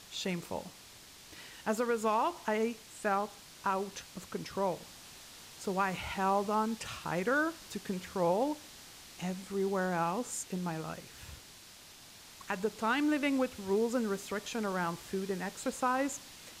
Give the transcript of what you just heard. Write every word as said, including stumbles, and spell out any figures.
shameful. As a result, I felt out of control. So I held on tighter to control everywhere else in my life. At the time, living with rules and restriction around food and exercise,